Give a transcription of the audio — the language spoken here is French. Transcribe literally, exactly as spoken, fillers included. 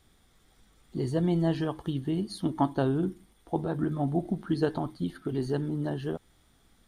Les aménageurs privés sont quant à eux probablement beaucoup plus attentifs que les aménageurs publics.